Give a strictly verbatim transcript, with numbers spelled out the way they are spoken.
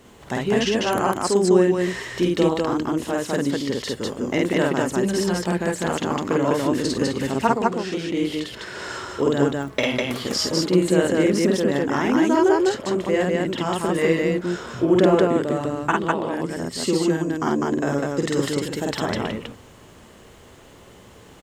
bei Herstellern abzuholen, die dort andernfalls vernichtet werden. Entweder weil das Mindesthaltbarkeitsdatum abgelaufen ist oder die Verpackung beschädigt oder, oder Ähnliches. Und diese Lebensmittel werden eingesammelt und werden in Tafelläden oder, oder über andere Organisationen an äh, Bedürftige verteilt.